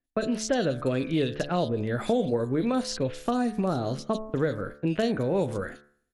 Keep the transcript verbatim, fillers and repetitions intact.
But instead of going either to Albany or Homeworld, we must go five miles up the river and then go over it.